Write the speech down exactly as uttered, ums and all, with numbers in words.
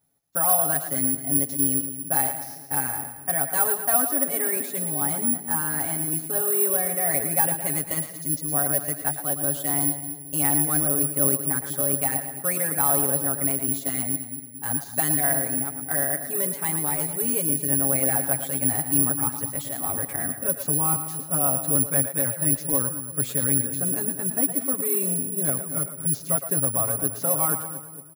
for all of us in, in the team. But uh, I don't know, that was that was sort of iteration one. Uh, and we slowly learned, all right, we got to pivot this into more of a success-led motion and one where we feel we can actually get greater value as an organization, um, spend our, you know, our human time wisely and use it in a way that's actually going to be more cost-efficient longer term. That's a lot uh, to unpack there. Thanks for, for sharing this. And, and, and thank you for being, you know, uh, constructive about it. It's so hard